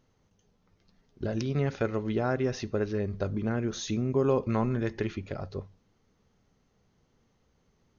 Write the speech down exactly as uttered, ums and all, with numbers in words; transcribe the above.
La linea ferroviaria si presenta a binario singolo non elettrificato.